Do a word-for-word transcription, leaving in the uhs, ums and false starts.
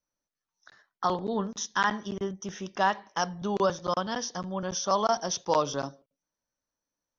Alguns han identificat ambdues dones amb una sola esposa.